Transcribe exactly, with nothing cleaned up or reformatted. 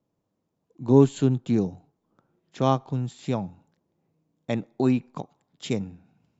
Goh Soon Tioe Chua Koon Siong and Ooi Kok Chuen